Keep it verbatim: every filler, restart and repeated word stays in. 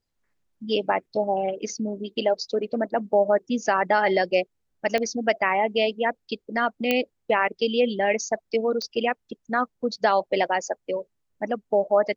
ये बात तो है। इस मूवी की लव स्टोरी तो मतलब बहुत ही ज्यादा अलग है। मतलब इसमें बताया गया है कि आप कितना अपने प्यार के लिए लड़ सकते हो और उसके लिए आप कितना कुछ दांव पे लगा सकते हो। मतलब बहुत